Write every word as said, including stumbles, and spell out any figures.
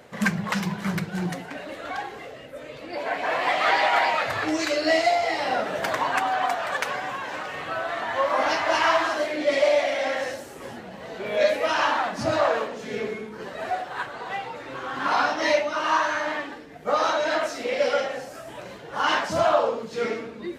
We live for a thousand years. If I told you I'll make mine for the tears, I told you